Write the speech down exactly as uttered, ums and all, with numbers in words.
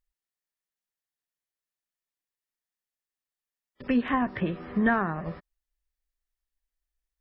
Be happy now.